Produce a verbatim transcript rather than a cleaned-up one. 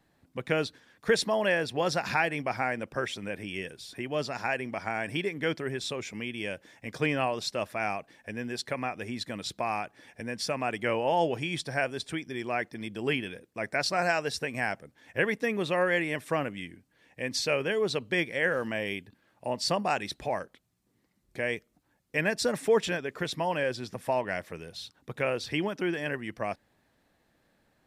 because Chris Moniz wasn't hiding behind the person that he is. He wasn't hiding behind. He didn't go through his social media and clean all this stuff out, and then this come out that he's going to spot, and then somebody go, oh, well, he used to have this tweet that he liked, and he deleted it. Like, that's not how this thing happened. Everything was already in front of you. And so there was a big error made on somebody's part, okay? And it's unfortunate that Chris Moniz is the fall guy for this because he went through the interview process.